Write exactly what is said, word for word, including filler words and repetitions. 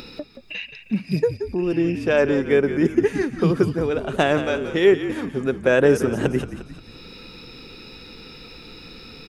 पूरी शायरी कर दी। उसने बोला आई एम अ हिट, उसने पैरे सुना दी।